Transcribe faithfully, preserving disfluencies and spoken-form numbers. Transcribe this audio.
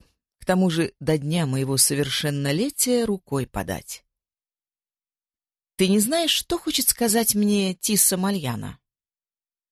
К тому же до дня моего совершеннолетия рукой подать. Ты не знаешь, что хочет сказать мне Тисса Мальяна?